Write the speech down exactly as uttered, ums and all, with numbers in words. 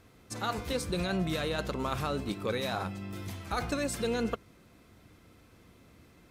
Artis dengan biaya termahal di Korea. Aktris dengan